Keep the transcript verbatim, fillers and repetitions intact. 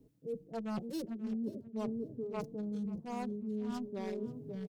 It's about twenty minutes walk to Western Cross Drive.